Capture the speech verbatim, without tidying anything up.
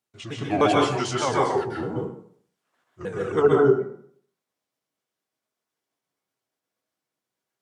Çünkü baş süresi azaltılıyor. Öyle